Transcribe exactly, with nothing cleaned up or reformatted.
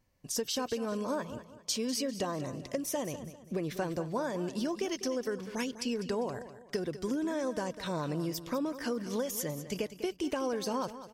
So shopping online, choose your diamond and setting. When you find the one, you'll get it delivered right to your door. Go to Blue Nile dot com and use promo code LISTEN to get fifty dollars off.